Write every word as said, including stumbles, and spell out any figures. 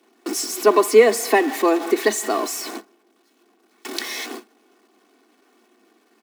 strabasiøs ferd for de fleste av oss.